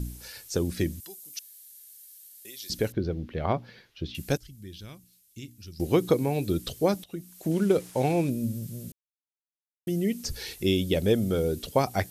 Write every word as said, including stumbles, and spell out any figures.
Ça vous fait beaucoup de choses. Et j'espère que ça vous plaira. Je suis Patrick Béja et je vous recommande trois trucs cool en minutes. Et il y a même trois hacks